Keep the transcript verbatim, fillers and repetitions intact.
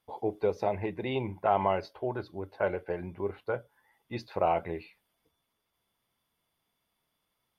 Ob der Sanhedrin damals Todesurteile fällen durfte, ist fraglich.